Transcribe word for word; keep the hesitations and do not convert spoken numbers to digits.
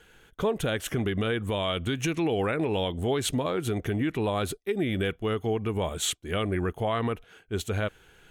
Contacts can be made via digital or analog voice modes and can utilize any network or device. The only requirement is to have